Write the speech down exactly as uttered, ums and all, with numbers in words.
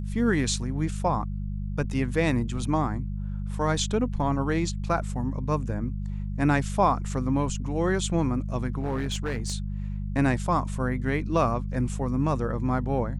Furiously we fought, but the advantage was mine, for I stood upon a raised platform above them, and I fought for the most glorious woman of a glorious race, and I fought for a great love and for the mother of my boy.